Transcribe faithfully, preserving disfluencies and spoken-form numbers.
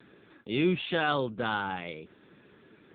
You shall die.